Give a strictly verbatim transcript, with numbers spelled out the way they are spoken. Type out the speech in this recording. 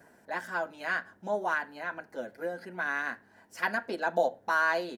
และคราวนี้เมื่อวานนี้มันเกิดเรื่องขึ้นมาฉันน่ะปิดระบบไป